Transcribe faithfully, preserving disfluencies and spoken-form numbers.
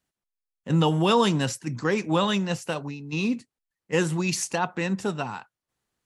And the willingness, the great willingness that we need is we step into that.